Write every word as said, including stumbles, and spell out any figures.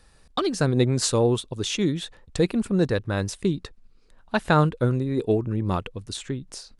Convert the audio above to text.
On examining the soles of the shoes taken from the dead man's feet, I found only the ordinary mud of the streets.